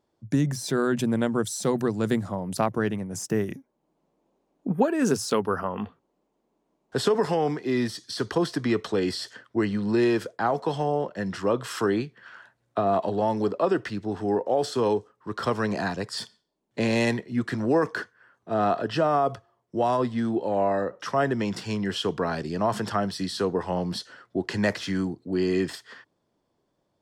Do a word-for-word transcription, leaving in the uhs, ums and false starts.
big surge in the number of sober living homes operating in the state. What is a sober home? A sober home is supposed to be a place where you live alcohol and drug-free, uh, along with other people who are also recovering addicts, and you can work uh, a job while you are trying to maintain your sobriety. And oftentimes these sober homes will connect you with